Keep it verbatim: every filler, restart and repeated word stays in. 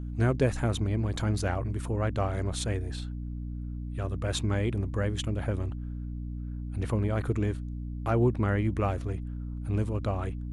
Now death has me and my time's out, and before I die I must say this. You are the best maid and the bravest under heaven, and if only I could live, I would marry you blithely, and live or die